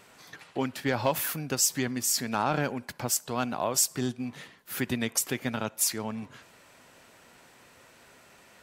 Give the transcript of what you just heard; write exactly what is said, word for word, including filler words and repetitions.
Und wir hoffen, dass wir Missionare und Pastoren ausbilden für die nächste Generation.